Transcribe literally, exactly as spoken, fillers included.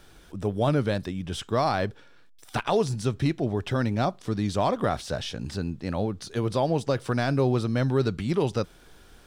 The one event that you describe, thousands of people were turning up for these autograph sessions. And, you know, it's, it was almost like Fernando was a member of the Beatles. That